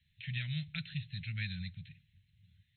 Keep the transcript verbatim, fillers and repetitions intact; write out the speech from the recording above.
particulièrement attristé Joe Biden. Écoutez.